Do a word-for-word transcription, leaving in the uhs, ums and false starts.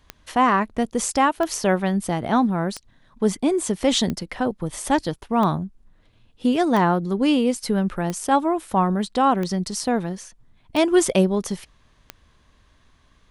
fact that the staff of servants at Elmhurst was insufficient to cope with such a throng, he allowed Louise to impress several farmers' daughters into service, and was able to